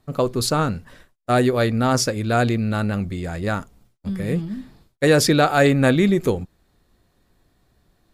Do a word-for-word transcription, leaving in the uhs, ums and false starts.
ang kautusan. Tayo ay nasa ilalim na ng biyaya. Okay? Mm-hmm. Kaya sila ay nalilito.